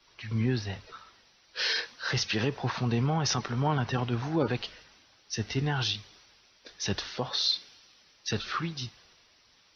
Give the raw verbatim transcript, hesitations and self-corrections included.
du mieux-être. Respirez profondément et simplement à l'intérieur de vous avec cette énergie, cette force, cette fluidité